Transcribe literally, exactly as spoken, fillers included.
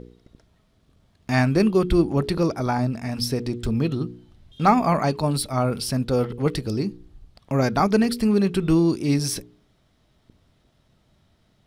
and then go to vertical align and set it to middle. Now our icons are centered vertically. Alright, now the next thing we need to do is